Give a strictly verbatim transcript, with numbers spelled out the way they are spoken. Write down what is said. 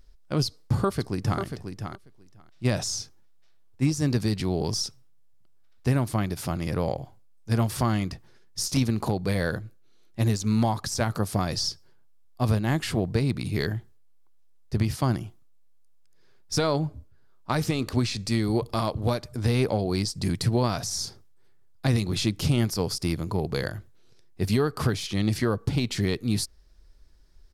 That was perfectly timed. Perfectly timed. Yes. These individuals, they don't find it funny at all. They don't find Stephen Colbert and his mock sacrifice of an actual baby here to be funny. So I think we should do uh, what they always do to us. I think we should cancel Stephen Colbert. If you're a Christian, if you're a patriot, and you